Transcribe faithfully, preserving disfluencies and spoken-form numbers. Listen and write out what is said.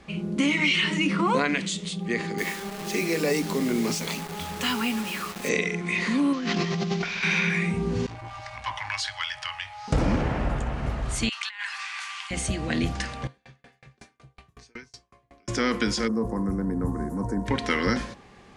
¿De veras, hijo? No, no, ch, ch, vieja, vieja. Síguele ahí con el masajito. Está bueno, hijo. Eh, vieja. Uy. Ay. ¿A poco no es igualito a mí? Sí, claro. Es igualito. ¿Sabes? Estaba pensando ponerle mi nombre. No te importa, ¿verdad?